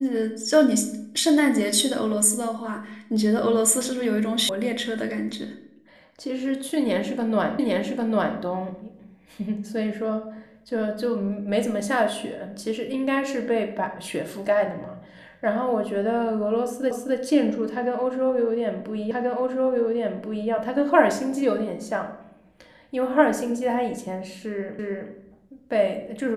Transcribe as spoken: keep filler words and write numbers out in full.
是，就你圣诞节去的俄罗斯的话，你觉得俄罗斯是不是有一种雪国列车的感觉？其实去年是个暖，去年是个暖冬，所以说就就没怎么下雪。其实应该是被把雪覆盖的嘛。然后我觉得俄罗斯的斯的建筑，它跟欧洲有点不一样，它跟欧洲有点不一样，它跟赫尔辛基有点像，因为赫尔辛基它以前是是被就是